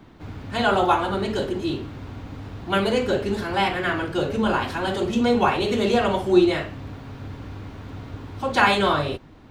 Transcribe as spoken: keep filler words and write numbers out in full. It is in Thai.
ให้เราระวังแล้วมันไม่เกิดขึ้นอีกมันไม่ได้เกิดขึ้นครั้งแรกนะนะมันเกิดขึ้นมาหลายครั้งแล้วจนพี่ไม่ไหวนี่พี่เลยเรียกเรามาคุยเนี่ยเข้าใจหน่อย